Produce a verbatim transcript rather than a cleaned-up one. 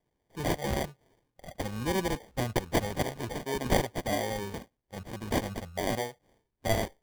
This one, a little bit expensive, so it's over forty-six dollars and producing some metal, but